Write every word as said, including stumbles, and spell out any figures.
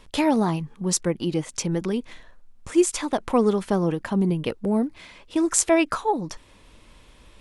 "Caroline," whispered Edith timidly, "please tell that poor little fellow to come in and get warm. He looks very cold."